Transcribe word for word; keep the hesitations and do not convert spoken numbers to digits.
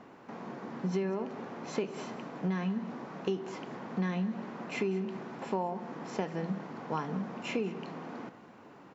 zero six nine eight nine three four seven one three.